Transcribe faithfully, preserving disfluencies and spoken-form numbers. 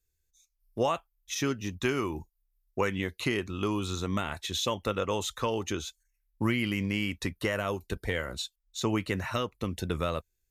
what should you do when your kid loses a match is something that us coaches really need to get out to parents so we can help them to develop.